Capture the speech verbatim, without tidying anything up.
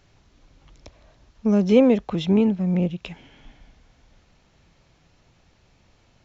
владимир кузьмин в америке